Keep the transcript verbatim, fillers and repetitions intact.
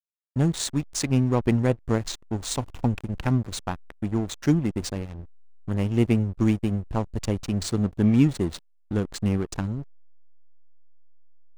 No sweet-singing robin redbreast or soft-honking canvasback for yours truly this A M, when a living, breathing, palpitating son of the Muses lurks near at hand.